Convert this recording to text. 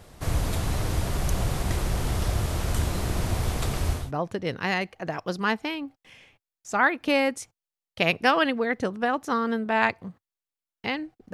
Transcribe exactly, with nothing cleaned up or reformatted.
Belt it in. I, I that was my thing. Sorry, kids. Can't go anywhere till the belt's on in the back. And